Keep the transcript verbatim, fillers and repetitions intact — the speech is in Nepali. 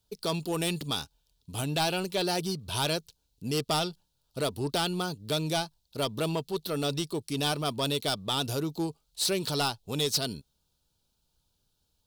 कम्पोनेन्टमा भण्डारणका लागि भारत, नेपाल र भुटानमा गङ्गा र ब्रह्मपुत्र नदीको किनारमा बनेका बाँधहरूको श्रृङ्खला हुनेछन्।